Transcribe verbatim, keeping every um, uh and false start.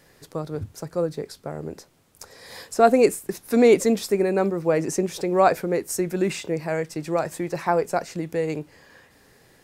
It's part of a psychology experiment. So I think it's, for me, it's interesting in a number of ways. It's interesting right from its evolutionary heritage right through to how it's actually being